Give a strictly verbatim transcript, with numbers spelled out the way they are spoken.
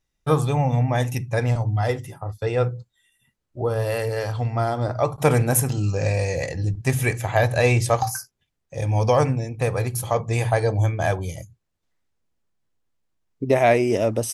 اظلمهم، هم عيلتي التانية، هم عيلتي حرفيا. وهم اكتر الناس اللي, اللي بتفرق في حياة اي شخص. موضوع ان انت يبقى ليك صحاب دي حاجة مهمة قوي يعني. دي حقيقة، بس